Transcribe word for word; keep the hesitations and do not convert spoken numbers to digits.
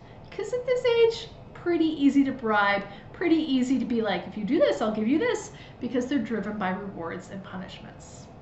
Because at this age, pretty easy to bribe, pretty easy to be like, if you do this, I'll give you this, because they're driven by rewards and punishments.